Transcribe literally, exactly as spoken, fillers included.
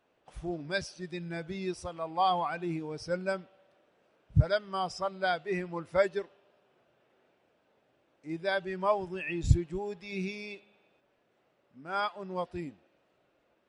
مسجد النبي صلى الله عليه وسلم، فلما صلى بهم الفجر إذا بموضع سجوده ماء وطين،